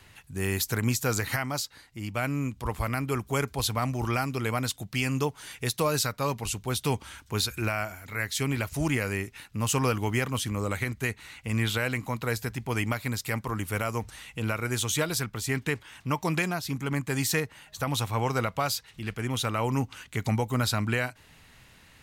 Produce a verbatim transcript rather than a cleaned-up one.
de extremistas de Hamas y van profanando el cuerpo, se van burlando, le van escupiendo. Esto ha desatado, por supuesto, pues la reacción y la furia de no solo del gobierno, sino de la gente en Israel en contra de este tipo de imágenes que han proliferado en las redes sociales. El presidente no condena, simplemente dice: estamos a favor de la paz y le pedimos a la ONU que convoque una asamblea